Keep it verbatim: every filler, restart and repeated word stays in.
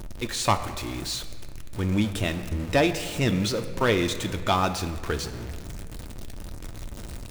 Socrates, when we can indite hymns of praise to the gods in prison.